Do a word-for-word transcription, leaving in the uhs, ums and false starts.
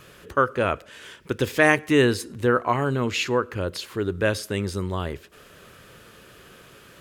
perk up. But the fact is, there are no shortcuts for the best things in life.